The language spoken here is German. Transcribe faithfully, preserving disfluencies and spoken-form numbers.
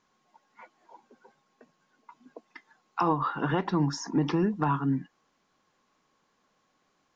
Auch Rettungsmittel waren